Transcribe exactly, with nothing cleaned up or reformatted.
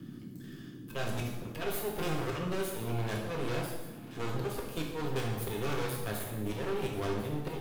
Tras disputarse tres rondas eliminatorias, los dos equipos vencedores ascendieron igualmente